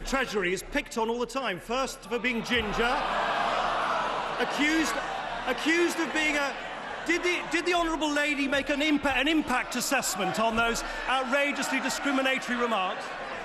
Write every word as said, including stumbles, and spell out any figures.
Treasury is picked on all the time. First for being ginger, accused, accused of being a. Did the did the honourable lady make an impact an impact assessment on those outrageously discriminatory remarks?